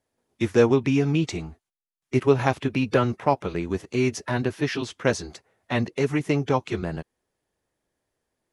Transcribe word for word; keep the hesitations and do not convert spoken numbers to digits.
If there will be a meeting, it will have to be done properly with aides and officials present, and everything documented.